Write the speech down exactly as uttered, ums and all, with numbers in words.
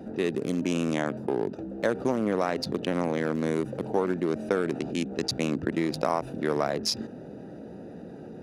in being air-cooled. Air-cooling your lights will generally remove a quarter to a third of the heat that's being produced off of your lights